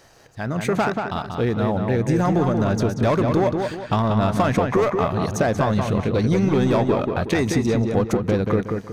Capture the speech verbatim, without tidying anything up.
才能吃饭啊，所以呢，我们这个鸡汤部分呢就聊这么多，然后呢放一首歌啊，也再放一首这个英伦摇滚啊，这一期节目我准备的歌。